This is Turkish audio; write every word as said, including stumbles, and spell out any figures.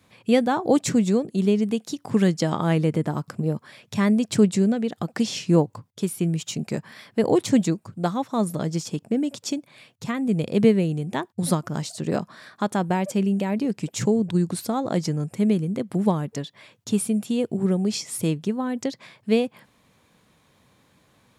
Ya da o çocuğun ilerideki kuracağı ailede de akmıyor. Kendi çocuğuna bir akış yok. Kesilmiş çünkü. Ve o çocuk daha fazla acı çekmemek için kendini ebeveyninden uzaklaştırıyor. Hatta Bert Hellinger diyor ki çoğu duygusal acının temelinde bu vardır. Kesintiye uğramış sevgi vardır ve